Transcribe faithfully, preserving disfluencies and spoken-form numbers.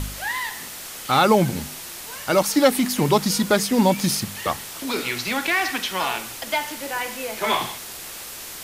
Allons bon. Alors si la fiction d'anticipation n'anticipe pas. We'll use the Orgasmatron. That's a good idea. Come on.